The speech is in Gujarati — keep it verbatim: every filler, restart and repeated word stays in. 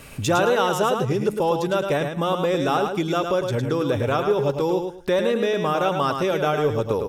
જ્યારે આઝાદ હિન્દ ફૌજના કેમ્પમાં મેં લાલ કિલ્લા પર ઝંડો લહેરાવ્યો હતો તેને મેં મારા માથે અડાડ્યો હતો.